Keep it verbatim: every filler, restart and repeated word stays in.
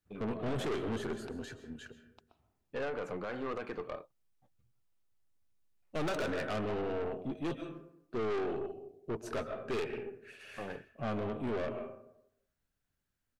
面白い面白いです面白い面白い。えなんかその概要だけとか。あなんかねあのヨットを使って、はい、あの要は